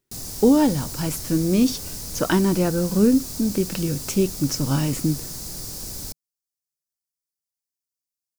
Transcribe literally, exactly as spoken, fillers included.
Urlaub heißt für mich, zu einer der berühmten Bibliotheken zu reisen.